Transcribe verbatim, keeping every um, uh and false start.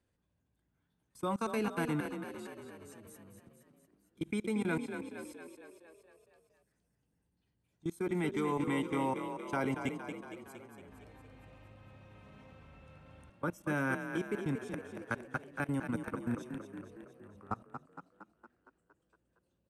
So, ang kakailanganin natin, ipitin nyo lang siya. Usually, medyo, medyo challenging. Once na ipit nyo na siya, at at nyo magkaroon na siya.